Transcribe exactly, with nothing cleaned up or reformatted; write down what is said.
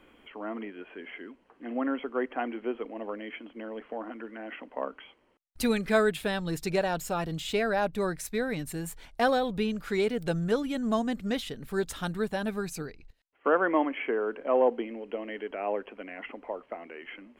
to remedy this issue. And winter is a great time to visit one of our nation's nearly four hundred national parks. To encourage families to get outside and share outdoor experiences, L L. Bean created the Million Moment Mission for its hundredth anniversary. For every moment shared, L L. Bean will donate a dollar to the National Park Foundation.